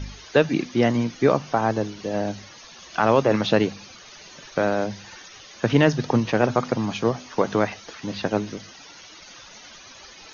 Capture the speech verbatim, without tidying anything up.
ده بي يعني بيقف على ال- على وضع المشاريع. ف ففي ناس بتكون شغالة في أكتر من مشروع في وقت واحد، في ناس شغالة